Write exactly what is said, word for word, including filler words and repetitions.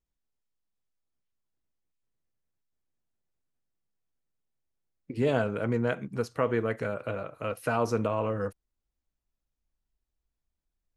Yeah, I mean that that's probably like a a, a thousand dollar